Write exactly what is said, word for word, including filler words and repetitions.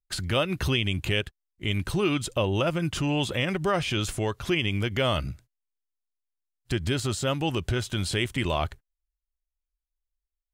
gun cleaning kit includes eleven tools and brushes for cleaning the gun. To disassemble the piston safety lock,